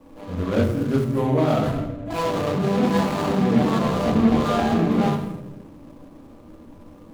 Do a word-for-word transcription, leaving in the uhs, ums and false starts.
and the rest is just go by.